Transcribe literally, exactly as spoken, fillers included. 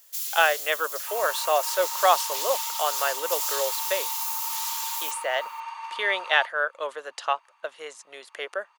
"I never before saw so cross a look on my little girl's face," he said, peering at her over the top of his newspaper.